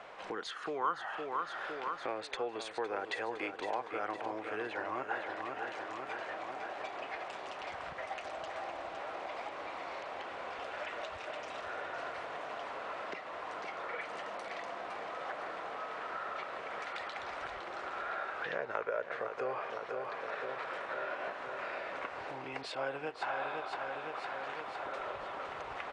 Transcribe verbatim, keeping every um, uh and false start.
what it's for. So I was told it's for the tailgate block, but I don't know if it is or not. Yeah, not a bad truck though. Not though. On the inside of it, side of it, side of it, side of it, side of it.